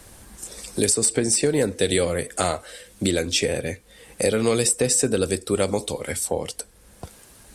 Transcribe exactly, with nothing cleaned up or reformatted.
Le sospensioni anteriori a bilanciere erano le stesse della vettura a motore Ford.